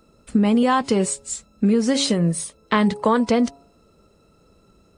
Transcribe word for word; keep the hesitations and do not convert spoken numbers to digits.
Many artists, musicians, and content